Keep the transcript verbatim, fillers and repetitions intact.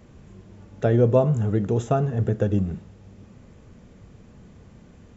Tigerbalm Redoxon and Betadine